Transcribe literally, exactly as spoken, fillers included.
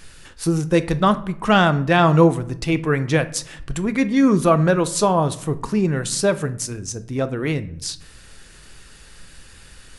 so that they could not be crammed down over the tapering jets, but we could use our metal saws for cleaner severances at the other ends.